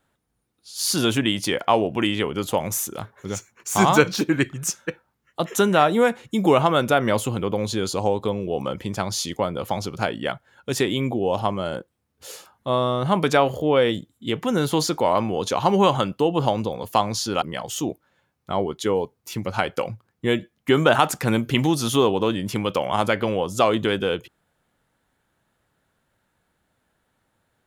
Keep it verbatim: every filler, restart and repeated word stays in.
试着去理解啊，我不理解我就装死啊，我就试着去理解 啊, 啊，真的啊，因为英国人他们在描述很多东西的时候，跟我们平常习惯的方式不太一样，而且英国他们，呃，他们比较会，也不能说是拐弯抹角，他们会有很多不同种的方式来描述，然后我就听不太懂，因为原本他可能平铺直述的我都已经听不懂了，他在跟我绕一堆的。